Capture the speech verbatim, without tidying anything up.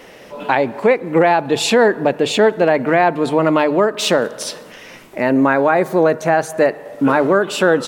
I quick grabbed a shirt, but the shirt that I grabbed was one of my work shirts. And my wife will attest that my work shirts